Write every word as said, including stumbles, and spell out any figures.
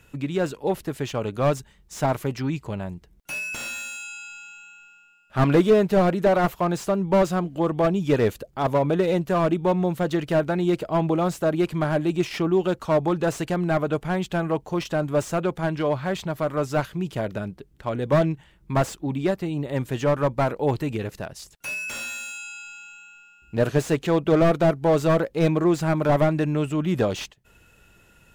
جلوگیری از افت فشار گاز صرفه‌جویی کنند. حمله انتحاری در افغانستان باز هم قربانی گرفت. عوامل انتحاری با منفجر کردن یک آمبولانس در یک محله شلوغ کابل دست کم نود و پنج تن را کشتند و صد و پنجاه و هشت نفر را زخمی کردند. طالبان مسئولیت این انفجار را بر عهده گرفته است. نرخ سکه و دلار در بازار امروز هم روند نزولی داشت.